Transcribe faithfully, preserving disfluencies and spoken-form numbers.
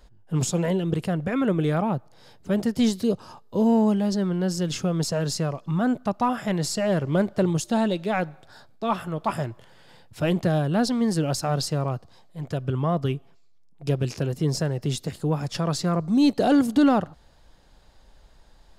المصنعين الامريكان بيعملوا مليارات، فانت تيجي اوه لازم ننزل شوي من سعر السياره، ما انت طاحن السعر، ما انت المستهلك قاعد طاحن وطحن، فانت لازم ينزلوا اسعار السيارات. انت بالماضي قبل ثلاثين سنه تيجي تحكي واحد شرى سياره بمئة ألف دولار،